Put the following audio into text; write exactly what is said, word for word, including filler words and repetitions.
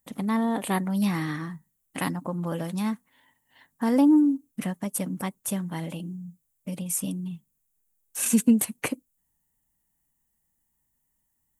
Terkenal Ranonya, Rano Kumbolonya paling berapa jam? Empat jam paling dari sini. Deket.